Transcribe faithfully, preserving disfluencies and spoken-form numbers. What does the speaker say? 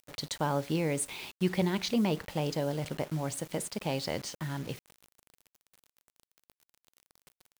up to twelve years, you can actually make Play-Doh a little bit more sophisticated. Um, if